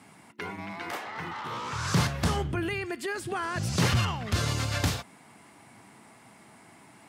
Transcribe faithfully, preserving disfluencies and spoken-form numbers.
Don't believe me, just watch. Come on.